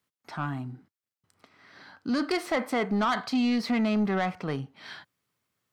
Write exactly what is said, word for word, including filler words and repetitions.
time. Lucas had said not to use her name directly.